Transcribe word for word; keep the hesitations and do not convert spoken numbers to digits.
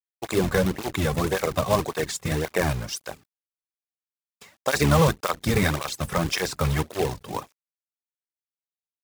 Lukion käynyt lukija voi verrata alkutekstiä ja käännöstä. Taisin aloittaa kirjan vasta Francescan jo kuoltua.